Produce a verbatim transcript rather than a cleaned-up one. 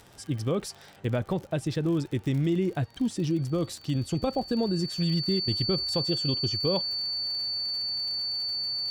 Xbox, et bah quand A C Shadows était mêlé à tous ces jeux Xbox qui ne sont pas forcément des exclusivités mais qui peuvent sortir sur d'autres supports,